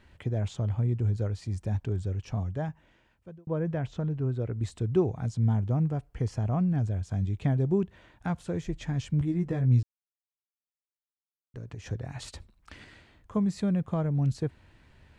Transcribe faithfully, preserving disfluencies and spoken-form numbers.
که در سالهای دو هزار و سیزده دو هزار و چهارده و دوباره در سال دو هزار و بیست و دو از مردان و پسران نظرسنجی کرده بود، افزایش چشمگیری در میزان داده شده است. کمیسیون کار منصف